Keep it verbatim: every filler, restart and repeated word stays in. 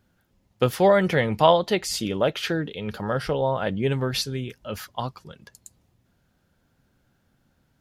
Before entering politics he lectured in commercial law at University of Auckland.